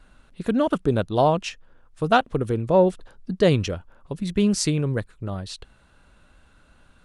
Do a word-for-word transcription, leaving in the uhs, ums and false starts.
He could not have been at large, for that would have involved the danger of his being seen and recognized.